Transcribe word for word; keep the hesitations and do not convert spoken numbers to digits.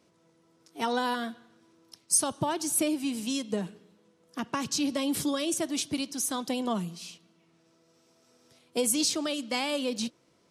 ela só pode ser vivida a partir da influência do Espírito Santo em nós. Existe uma ideia de